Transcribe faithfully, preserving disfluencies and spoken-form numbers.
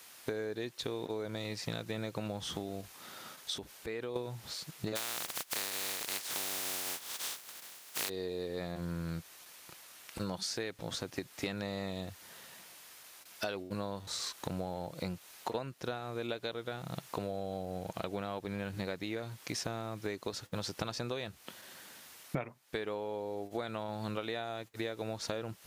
de derecho o de medicina tiene como su, sus peros ya, eh, no sé, o sea, tiene algunos como en contra de la carrera, como algunas opiniones negativas quizás de cosas que no se están haciendo bien. Claro. Pero bueno, en realidad quería como saber un